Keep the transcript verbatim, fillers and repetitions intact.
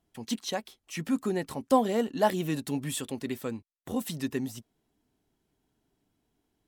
Ton tic-tac, tu peux connaître en temps réel l'arrivée de ton bus sur ton téléphone. Profite de ta musique.